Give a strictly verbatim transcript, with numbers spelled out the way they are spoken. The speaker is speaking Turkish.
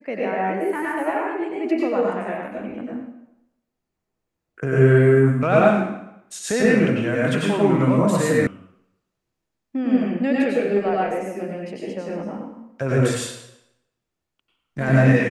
ederdi. Sen sever miydin, gıcık olan tarafta mıydın? Ee, ben sevmiyorum ya. Gıcık olmuyorum ama sevmiyorum. Hmm, nötr duygular besliyor benim için o zaman. Evet. Yani